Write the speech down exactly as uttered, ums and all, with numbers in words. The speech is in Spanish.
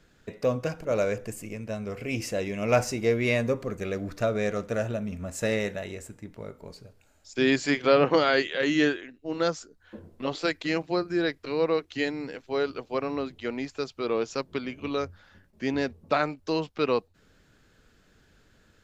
tontas, pero a la vez te siguen dando risa y uno las sigue viendo porque le gusta ver otras la misma escena y ese tipo de cosas. Sí, sí, claro, hay, hay eh, unas, no sé quién fue el director o quién fue, el- fueron los guionistas, pero esa película tiene tantos, pero